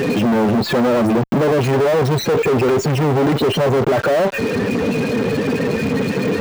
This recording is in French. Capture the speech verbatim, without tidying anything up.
Je me, je me suis jamais rendu là. Là, je vais voir juste fait que j'avais essayé de jouer au volet qui échange un placard.